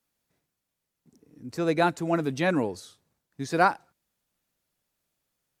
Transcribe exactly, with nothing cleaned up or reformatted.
until they got to one of the generals who said, I,